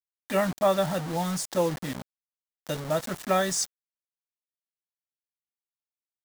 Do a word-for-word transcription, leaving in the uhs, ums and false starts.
His grandfather had once told him that butterflies